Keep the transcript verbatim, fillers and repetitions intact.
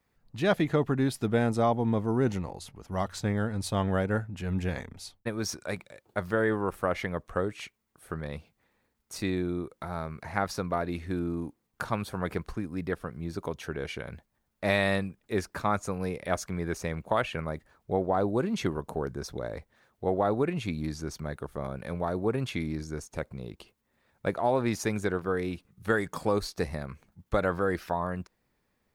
Jeffy co-produced the band's album of originals with rock singer and songwriter Jim James. It was like a very refreshing approach for me to um, have somebody who comes from a completely different musical tradition and is constantly asking me the same question, like, well, why wouldn't you record this way? Well, why wouldn't you use this microphone? And why wouldn't you use this technique? Like all of these things that are very, very close to him, but are very foreign.